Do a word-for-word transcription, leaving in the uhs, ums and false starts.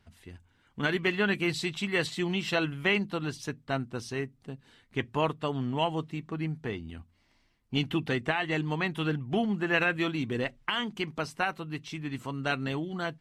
Una ribellione che in Sicilia si unisce al vento del settantasette, che porta un nuovo tipo di impegno. In tutta Italia è il momento del boom delle radio libere. Anche Impastato decide di fondarne una